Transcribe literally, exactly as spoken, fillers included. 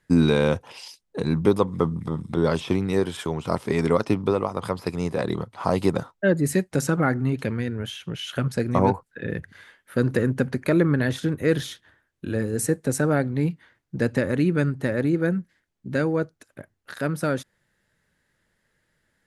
ال- البيضة ب عشرين قرش ومش عارف ايه. دلوقتي البيضة الواحدة بخمسة جنيه تقريبا، حاجة كده. لا دي ستة سبعة جنيه كمان، مش مش خمسة جنيه بس. اهو. آه، فانت انت بتتكلم من عشرين قرش لستة سبعة جنيه. ده تقريبا تقريبا دوت خمسة وعشرين.